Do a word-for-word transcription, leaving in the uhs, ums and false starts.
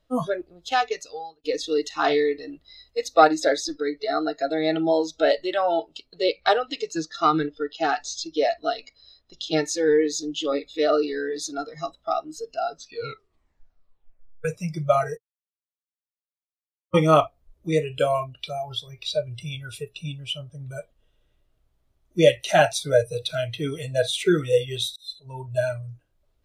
Oh. When, when a cat gets old, it gets really tired and its body starts to break down like other animals, but they don't, they, I don't think it's as common for cats to get like the cancers and joint failures and other health problems that dogs get. But think about it. Growing up, we had a dog till I was like seventeen or fifteen or something, but we had cats at that time too, and that's true. They just slowed down.